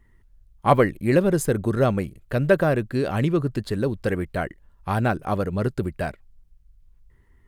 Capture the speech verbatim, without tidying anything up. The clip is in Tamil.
அவள் இளவரசர் குர்ராமை கந்தகாருக்கு அணிவகுத்துச் செல்ல உத்தரவிட்டாள், ஆனால் அவர் மறுத்துவிட்டார்.